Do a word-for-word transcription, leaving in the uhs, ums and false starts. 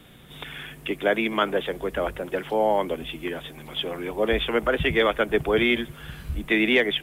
que Clarín manda esa encuesta bastante al fondo, ni siquiera hacen demasiado ruido con eso. Me parece que es bastante pueril y te diría que